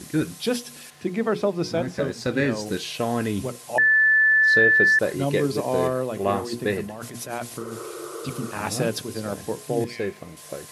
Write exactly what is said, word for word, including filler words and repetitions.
Good. Just to give ourselves a sense okay, of, so there's you know, the shiny what surface that you get with are, the like where we think bed. The market's at for different assets within our portfolio.